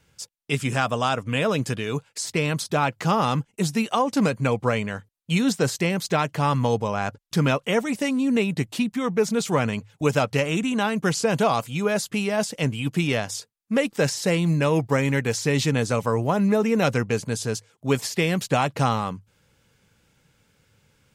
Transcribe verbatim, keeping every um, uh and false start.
If you have a lot of mailing to do, Stamps dot com is the ultimate no-brainer. Use the Stamps dot com mobile app to mail everything you need to keep your business running with up to eighty-nine percent off U S P S and U P S. Make the same no-brainer decision as over one million other businesses with Stamps dot com.